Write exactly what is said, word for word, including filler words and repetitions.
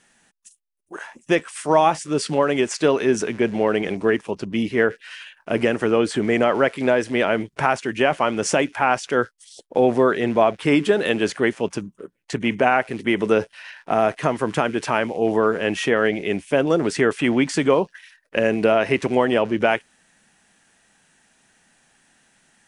thick frost this morning, it still is a good morning and grateful to be here. Again, for those who may not recognize me, I'm Pastor Jeff. I'm the site pastor over in Bobcaygeon, and just grateful to to be back and to be able to uh, come from time to time over and sharing in Fenelon. Was here a few weeks ago, and uh, hate to warn you, I'll be back